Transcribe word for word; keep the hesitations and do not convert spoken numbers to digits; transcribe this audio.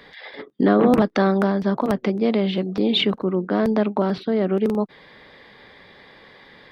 nabo batangaza ko bategereje byinshi ku ruganda rwa Soya rurimo